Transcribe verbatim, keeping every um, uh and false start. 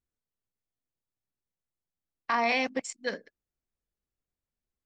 Ah, é? Precisa.